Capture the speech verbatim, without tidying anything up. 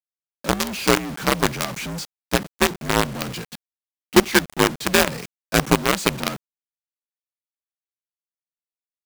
and I'll show you coverage options that fit your budget. Get your quote today at Progressive dot com.